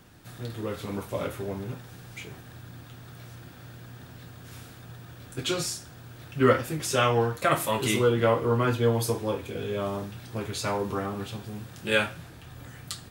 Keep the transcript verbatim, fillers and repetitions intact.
And go back to number five for one minute. Sure. It just, you're right. I think sour. Kind of funky. Is the way to go. It reminds me almost of like a um, like a sour brown or something. Yeah.